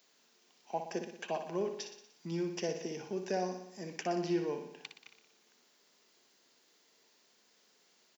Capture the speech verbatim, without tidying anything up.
Orchid Club Road, New Cathay Hotel and Kranji Road.